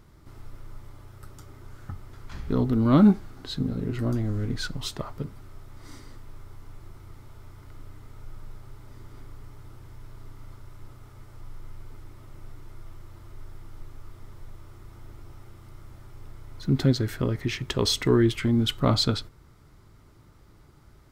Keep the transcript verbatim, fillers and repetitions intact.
Build and run. Simulator is running already, so I'll stop it. Sometimes I feel like I should tell stories during this process.